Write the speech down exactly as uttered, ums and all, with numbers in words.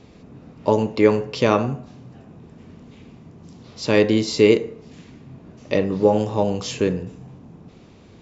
Ong Tiong Khiam, Saiedah Said and Wong Hong Suen